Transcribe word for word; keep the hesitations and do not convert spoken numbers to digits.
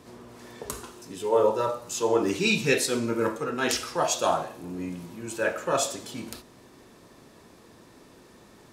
These oiled up, so when the heat hits them, they're going to put a nice crust on it. And we use that crust to keep